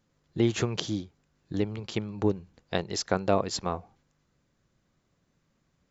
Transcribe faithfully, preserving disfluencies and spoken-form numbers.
Lee Choon Kee Lim Kim Boon and Iskandar Ismail